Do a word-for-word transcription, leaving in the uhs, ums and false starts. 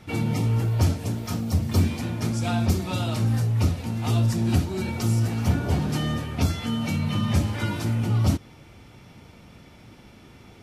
So I move up out to the woods.